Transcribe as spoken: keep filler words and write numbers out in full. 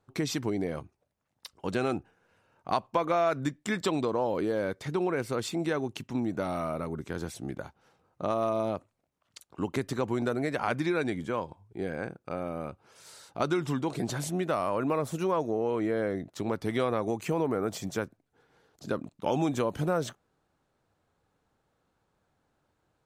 로켓이 보이네요. 어제는 아빠가 느낄 정도로 예 태동을 해서 신기하고 기쁩니다라고 이렇게 하셨습니다. 아 로켓가 보인다는 게 이제 아들이라는 얘기죠. 예, 아, 아들 둘도 괜찮습니다. 얼마나 소중하고 예 정말 대견하고 키워놓으면은 진짜 진짜 너무 저 편하실